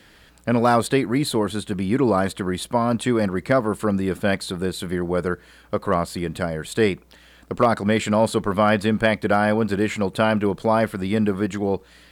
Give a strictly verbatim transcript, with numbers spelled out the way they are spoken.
and allow state resources to be utilized to respond to and recover from the effects of this severe weather across the entire state. The proclamation also provides impacted Iowans additional time to apply for the individual